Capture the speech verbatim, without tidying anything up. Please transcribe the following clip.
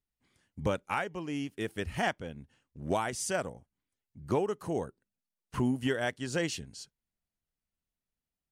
But I believe if it happened, why settle? Go to court. Prove your accusations.